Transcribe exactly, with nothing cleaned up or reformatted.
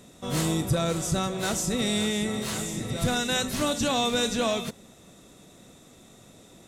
میترسم نسیم تنت رو جا به جا